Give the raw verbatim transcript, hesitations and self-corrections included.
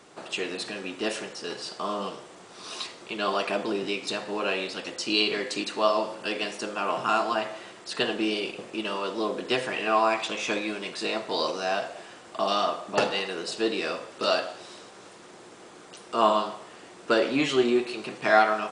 But sure, there's going to be differences. Um, you know, like I believe the example what I use, like a T eight or a T twelve against a metal halide, it's going to be, you know, a little bit different. And I'll actually show you an example of that uh, by the end of this video. But, um, but usually you can compare, I don't know